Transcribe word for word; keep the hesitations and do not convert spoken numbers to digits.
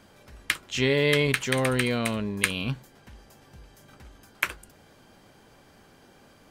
J. Jorioni.